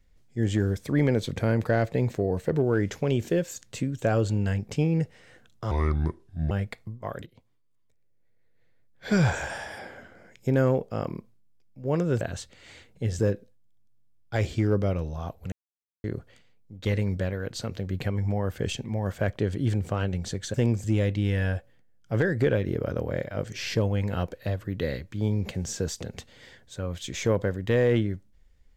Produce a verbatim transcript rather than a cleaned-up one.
Here's your three minutes of time crafting for February twenty-fifth, two thousand nineteen. I'm Mike Vardy. You know, um, one of the things is that I hear about a lot when it comes to getting better at something, becoming more efficient, more effective, even finding success. Things, the idea, a very good idea, by the way, of showing up every day, being consistent. So if you show up every day, you